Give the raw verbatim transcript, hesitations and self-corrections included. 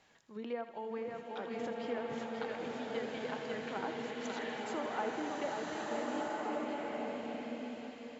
William always uh, disappears immediately after class. So I think that's very